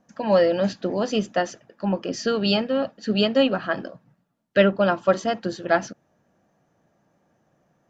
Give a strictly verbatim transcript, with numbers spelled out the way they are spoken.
como de unos tubos y estás como que subiendo, subiendo y bajando, pero con la fuerza de tus brazos.